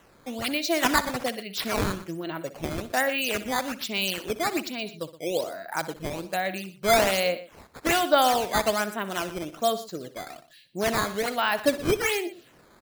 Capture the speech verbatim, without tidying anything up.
When it changed, I'm not gonna say that it changed when I became thirty. It probably changed. It probably changed before I became thirty, but still, though, like around the time when I was getting close to it, though, when I realized, because even